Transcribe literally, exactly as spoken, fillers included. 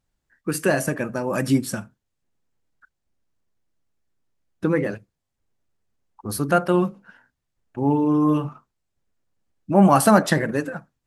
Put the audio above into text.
कुछ तो ऐसा करता है वो अजीब सा। तुम्हें क्या लगता? खुश होता तो वो वो मौसम अच्छा कर देता।